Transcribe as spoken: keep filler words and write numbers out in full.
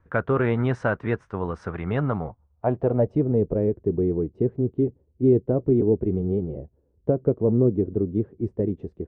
которое не соответствовало современному, альтернативные проекты боевой техники и этапы его применения, так как во многих других исторических